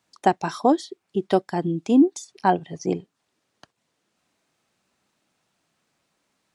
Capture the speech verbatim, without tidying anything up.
Tapajós i Tocantins al Brasil.